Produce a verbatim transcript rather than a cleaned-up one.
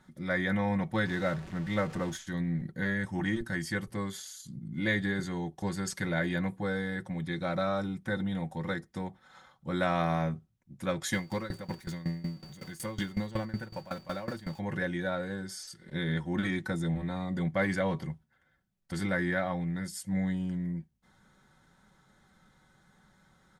la I A no, no puede llegar. Por ejemplo, la traducción eh, jurídica, hay ciertas leyes o cosas que la I A no puede como llegar al término correcto o la traducción correcta, porque son, son- es traducir no solamente el papel de palabras, sino como realidades eh, jurídicas de una, de un país a otro. Entonces la I A aún es muy,